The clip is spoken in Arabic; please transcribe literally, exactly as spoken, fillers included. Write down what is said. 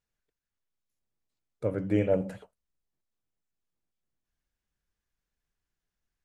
طب ادينا انت.